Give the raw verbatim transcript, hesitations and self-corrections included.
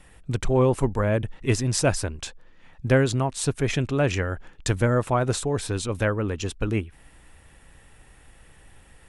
The toil for bread is incessant. There is not sufficient leisure to verify the sources of their religious belief.